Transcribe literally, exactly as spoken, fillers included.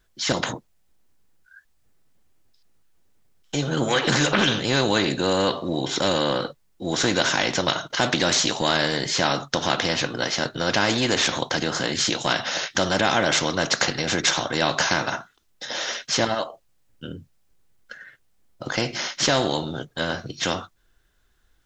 校谱，因为我有个，因为我有一个五呃五岁的孩子嘛，他比较喜欢像动画片什么的，像哪吒一的时候他就很喜欢，到哪吒二的时候那肯定是吵着要看了。像嗯，OK，像我们呃，你说。